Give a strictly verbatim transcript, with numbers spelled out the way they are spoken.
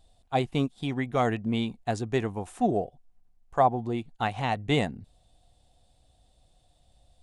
I think he regarded me as a bit of a fool. Probably I had been.